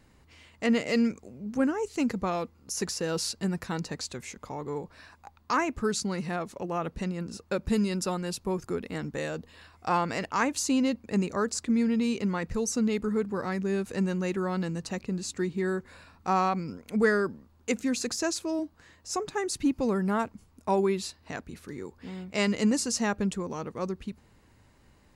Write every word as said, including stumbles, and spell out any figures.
And and when I think about success in the context of Chicago, I personally have a lot of opinions opinions on this, both good and bad. Um, and I've seen it in the arts community in my Pilsen neighborhood where I live, and then later on in the tech industry here, um, where if you're successful, sometimes people are not always happy for you. Mm. And and this has happened to a lot of other people.